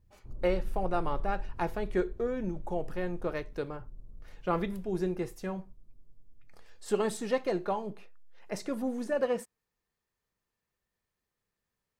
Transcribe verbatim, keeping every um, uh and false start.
est fondamentale afin qu'eux nous comprennent correctement. J'ai envie de vous poser une question. Sur un sujet quelconque, est-ce que vous vous adressez